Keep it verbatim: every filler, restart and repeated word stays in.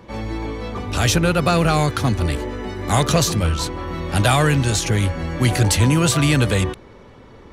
Passionate about our company, our customers, and our industry, we continuously innovate